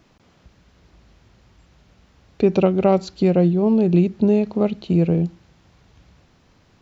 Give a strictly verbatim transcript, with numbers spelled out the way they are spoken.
петроградский район элитные квартиры